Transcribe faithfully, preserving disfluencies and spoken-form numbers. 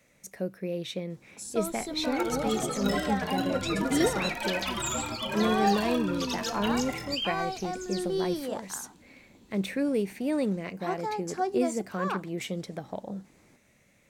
co-creation so is that shared space and working together makes us all feel. And they remind me that our mutual gratitude is a life force. And truly feeling that gratitude is a contribution to the whole.